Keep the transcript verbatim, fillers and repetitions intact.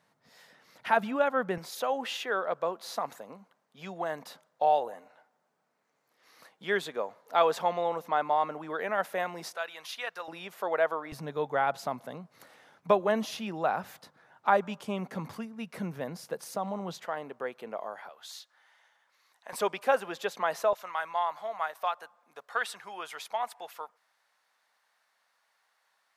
Have you ever been so sure about something, you went all in? Years ago, I was home alone with my mom, and we were in our family study, and she had to leave for whatever reason to go grab something. But when she left, I became completely convinced that someone was trying to break into our house. And so because it was just myself and my mom home, I thought that the person who was responsible for